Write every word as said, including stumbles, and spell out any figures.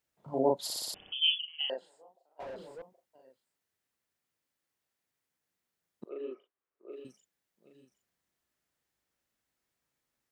هو بص